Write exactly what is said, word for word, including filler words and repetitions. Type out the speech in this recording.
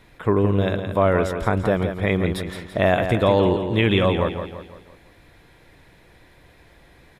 coronavirus pandemic payment. Uh, I think all, nearly all were